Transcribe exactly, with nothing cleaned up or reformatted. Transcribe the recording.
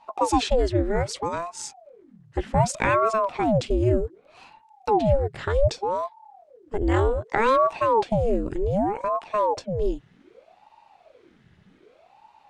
Position is reversed with us. At first I was unkind to you, and you were kind to me. But now I am kind to you, and you are unkind to me.